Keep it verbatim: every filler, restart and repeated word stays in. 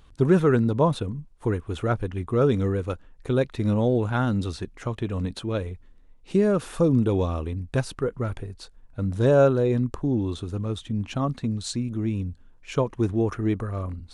The river in the bottom, for it was rapidly growing a river, collecting on all hands as it trotted on its way, here foamed a while in desperate rapids, and there lay in pools of the most enchanting sea green, shot with watery browns.